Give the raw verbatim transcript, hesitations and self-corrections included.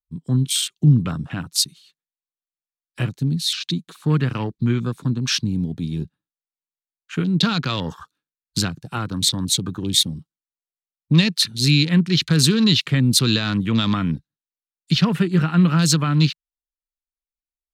und unbarmherzig. Artemis stieg vor der Raubmöwe von dem Schneemobil. »Schönen Tag auch«, sagte Adamson zur Begrüßung. »Nett, Sie endlich persönlich kennenzulernen, junger Mann. Ich hoffe, Ihre Anreise war nicht